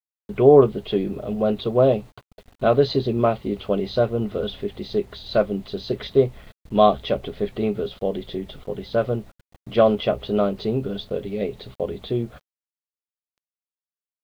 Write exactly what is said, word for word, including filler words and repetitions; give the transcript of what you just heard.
the door of the tomb and went away. Now this is in Matthew twenty-seven, verse fifty-six, seven to sixty, Mark chapter fifteen, verse forty-two to forty-seven, John chapter nineteen, verse thirty-eight to forty-two,